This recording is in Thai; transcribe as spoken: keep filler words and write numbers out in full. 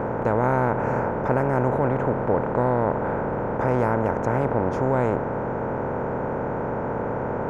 แต่ว่าพนักงานทุกคนที่ถูกปลดก็พยายามอยากจะให้ผมช่วย